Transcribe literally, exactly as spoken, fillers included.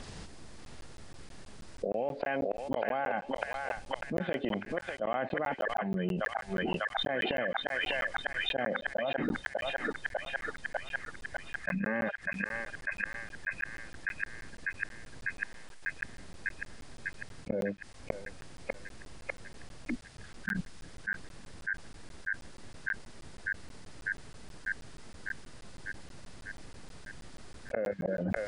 โอ้แฟนบอกว่าไม่เคยกินแต่ว่าที่บ้านจะทำเลยใช่ใช่ใช่ใช่ใช่ใช่แต่ว่าเออเออเออ